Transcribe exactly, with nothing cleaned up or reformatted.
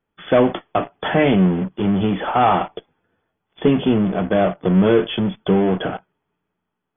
felt a pang in his heart, thinking about the merchant's daughter.